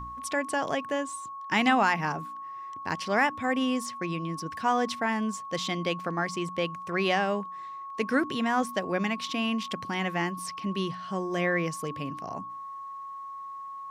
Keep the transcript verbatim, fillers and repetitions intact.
it starts out like this? I know I have. Bachelorette parties, reunions with college friends, the shindig for Marcy's big three oh. The group emails that women exchange to plan events can be hilariously painful.